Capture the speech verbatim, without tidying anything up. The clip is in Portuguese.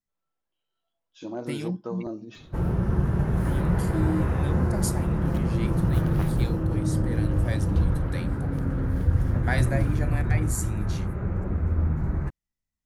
Tinha mais um jogo que tava na lista. Tem um que não tá saindo de jeito nenhum, que eu tô esperando faz muito tempo. Mas daí já não é mais indie.